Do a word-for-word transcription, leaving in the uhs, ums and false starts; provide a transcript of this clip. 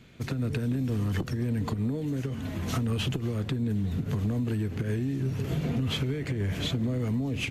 Están atendiendo a los que vienen con números, a nosotros los atienden por nombre y apellido. No se ve que se mueva mucho.